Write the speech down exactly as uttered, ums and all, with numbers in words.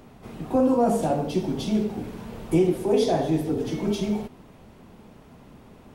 E quando lançaram o Tico Tico, ele foi chargista do Tico Tico,